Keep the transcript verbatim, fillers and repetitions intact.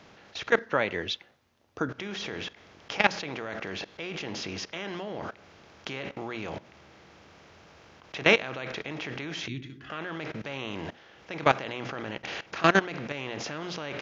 Scriptwriters, producers, casting directors, agencies, and more. Get real. Today, I would like to introduce you to Connor McBain. Think about that name for a minute. Connor McBain. It sounds like